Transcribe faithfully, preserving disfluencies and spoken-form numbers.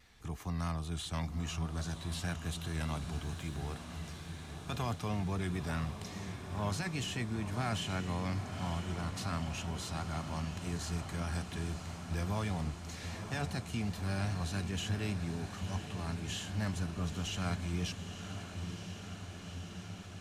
Mikrofonnál az Összhang műsorvezető szerkesztője Nagybodó Tibor. A tartalomból röviden. Az egészségügy válsága a világ számos országában érzékelhető, de vajon? Eltekintve az egyes régiók aktuális nemzetgazdasági és